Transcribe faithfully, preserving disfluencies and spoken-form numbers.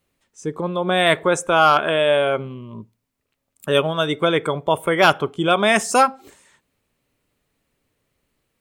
Secondo me questa è, era una di quelle che ha un po' fregato chi l'ha messa.